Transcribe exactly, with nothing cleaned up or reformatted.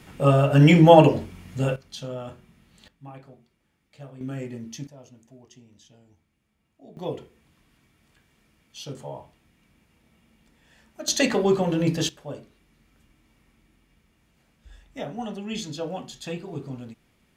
uh, a new model that uh, Michael Kelly made in two thousand fourteen, so all good so far. Let's take a look underneath this plate. Yeah, one of the reasons I want to take a look underneath